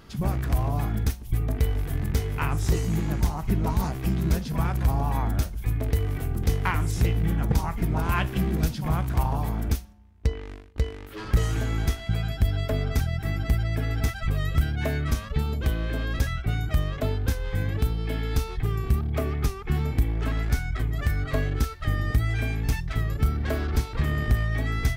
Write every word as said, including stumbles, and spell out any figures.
to my car. I'm sitting in the parking lot, eating lunch in my car. I'm sitting in the parking lot, eating lunch in my car.